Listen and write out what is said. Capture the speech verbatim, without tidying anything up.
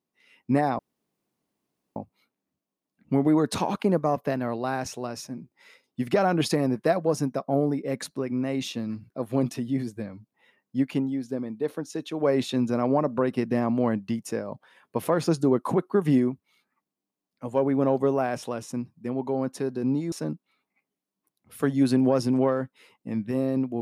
Now, when we were talking about that in our last lesson, you've got to understand that that wasn't the only explanation of when to use them. You can use them in different situations, and I want to break it down more in detail. But first, let's do a quick review of what we went over last lesson. Then we'll go into the new lesson for using was and were, and then we'll